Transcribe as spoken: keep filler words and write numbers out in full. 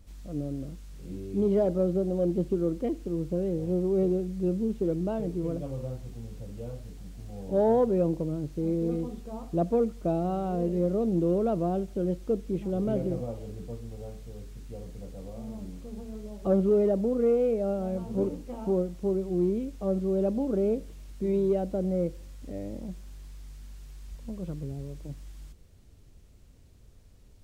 No, no. E... Mi sai parlando Montessori l'orchestra, lo sapete, le buste, le mani, tipo... Oh, abbiamo commencé la polka, le rondò, la valsa, le scottiche, la magia. On jouait la bourrée, euh, pour, pour, pour, oui, on jouait la bourrée, puis attendez, euh, comment ça s'appelait?